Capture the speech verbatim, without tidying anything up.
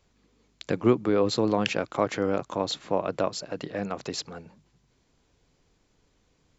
the group will also launch a cultural course for adults at the end of this month